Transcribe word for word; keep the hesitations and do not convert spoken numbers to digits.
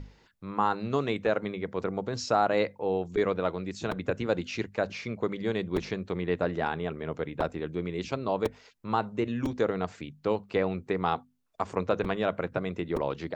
ma non nei termini che potremmo pensare, ovvero della condizione abitativa di circa cinque milioni e duecentomila italiani, almeno per i dati del duemiladiciannove, ma dell'utero in affitto, che è un tema affrontato in maniera prettamente ideologica.